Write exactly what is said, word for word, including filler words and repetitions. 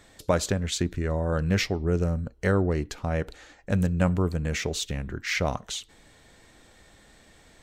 bystander C P R, initial rhythm, airway type, and the number of initial standard shocks.